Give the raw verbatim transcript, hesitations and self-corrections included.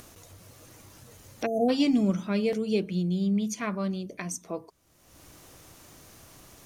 برای نورهای روی بینی میتوانید از پاک